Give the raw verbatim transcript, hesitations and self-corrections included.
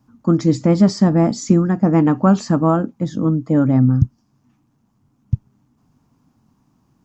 Consisteix a saber si una cadena qualsevol és un teorema.